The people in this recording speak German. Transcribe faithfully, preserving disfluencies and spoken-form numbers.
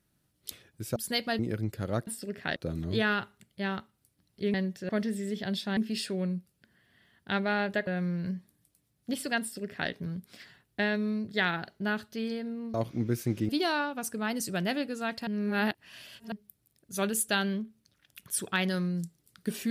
Ist ja Snape mal ihren Charakter zurückhalten. Ne? Ja, ja. Irgendwann konnte sie sich anscheinend wie schon. Aber da, ähm, nicht so ganz zurückhalten. Ähm, ja, nachdem auch ein bisschen gegen wieder was Gemeines über Neville gesagt haben, soll es dann zu einem Gefühl